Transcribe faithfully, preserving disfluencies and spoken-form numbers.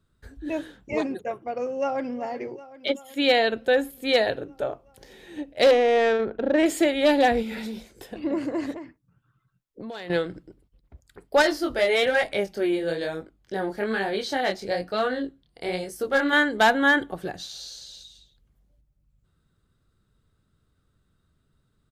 Lo siento, bueno, perdón, Maru. Es cierto, es cierto. Eh, re sería la violista. Bueno, ¿cuál superhéroe es tu ídolo? ¿La Mujer Maravilla, la Chica de Cole, eh, Superman, Batman o Flash?